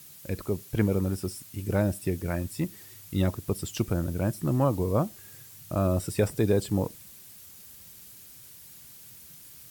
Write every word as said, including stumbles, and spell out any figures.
Е, тук примерно, нали, с игране с тия граници и някой път с чупане на граници на моя глава, а, с ясната идея, че мога